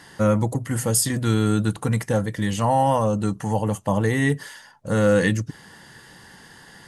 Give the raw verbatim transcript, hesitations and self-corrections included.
euh, beaucoup plus facile de, de te connecter avec les gens, euh, de pouvoir leur parler. Euh, et du coup,